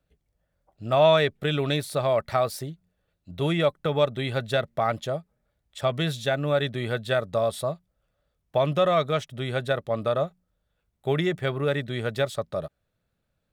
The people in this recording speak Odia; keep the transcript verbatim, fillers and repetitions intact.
ନଅ ଏପ୍ରିଲ ଉଣେଇଶ ଶହ ଅଠାଅଶୀ, ଦୁଇ ଅକ୍ଟୋବର ଦୁଇହଜାର ପାଞ୍ଚ, ଛବିଶ ଜାନୁଆରୀ ଦୁଇହଜାର ଦଶ, ପନ୍ଦର ଅଗଷ୍ଟ ଦୁଇହଜାର ପନ୍ଦର, କୋଡ଼ିଏ ଫେବୃଆରୀ ଦୁଇହଜାର ସତର ।